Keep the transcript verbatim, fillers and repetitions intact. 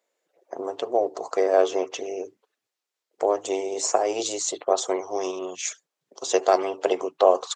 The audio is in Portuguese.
É muito bom porque a gente pode sair de situações ruins. Você tá no emprego tóxico,